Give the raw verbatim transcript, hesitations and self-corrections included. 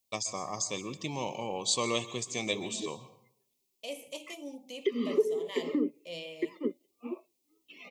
hasta, hasta el último o solo es cuestión de gusto? Es, este es un tip personal. Eh,